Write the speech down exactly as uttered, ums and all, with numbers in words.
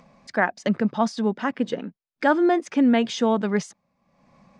scraps and compostable packaging, governments can make sure the